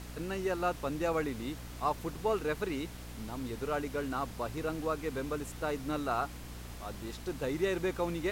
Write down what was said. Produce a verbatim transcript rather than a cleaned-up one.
ಚೆನ್ನೈಯಲ್ಲಾದ್ ಪಂದ್ಯಾವಳಿಲಿ ಆ football referee ನಮ್ ಎದುರಾಳಿಗಳ್ನ ಬಹಿರಂಗ್ವಾಗೇ ಬೆಂಬಲಿಸ್ತಾ ಇದ್ನಲ್ಲ, ಅದೆಷ್ಟ್ ಧೈರ್ಯ ಇರ್ಬೇಕ್ ಅವ್ನಿಗೆ.